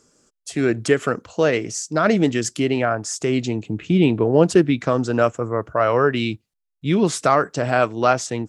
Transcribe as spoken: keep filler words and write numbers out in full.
to a different place, not even just getting on stage and competing, but once it becomes enough of a priority, you will start to have less